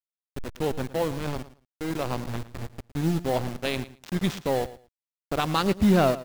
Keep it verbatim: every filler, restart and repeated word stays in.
Han går jo med ham, føler ham, han kan vide, hvor han rent psykisk står. Så der er mange af de her